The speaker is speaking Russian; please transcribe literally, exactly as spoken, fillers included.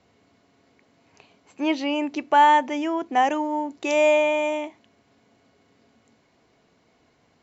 Снежинки падают на руке.